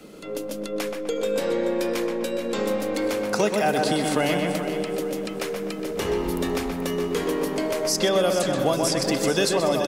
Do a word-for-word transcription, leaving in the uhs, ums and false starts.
Click add a keyframe. Scale it up to one sixty. For this one, I like